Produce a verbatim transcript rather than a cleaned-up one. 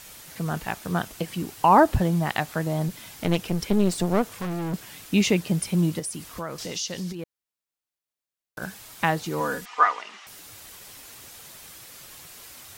after month after month. If you are putting that effort in and it continues to work for you, you should continue to see growth. It shouldn't be as you're growing.